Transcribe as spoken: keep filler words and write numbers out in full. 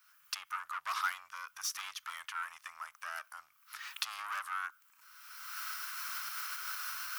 deeper, go behind the, the stage banter or anything like that. Um, do you ever